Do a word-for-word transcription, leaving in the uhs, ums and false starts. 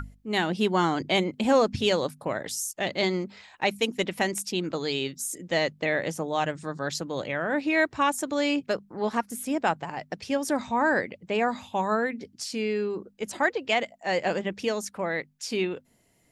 No, he won't. And he'll appeal, of course. And I think the defense team believes that there is a lot of reversible error here, possibly, but we'll have to see about that. Appeals are hard. They are hard to, it's hard to get a, an appeals court to